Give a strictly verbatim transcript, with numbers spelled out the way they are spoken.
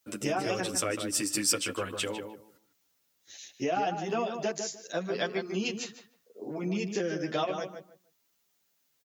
the due yeah, diligence yeah. agencies do such a great job. Yeah, yeah and you know, that's, and we, and we need, we need uh, the government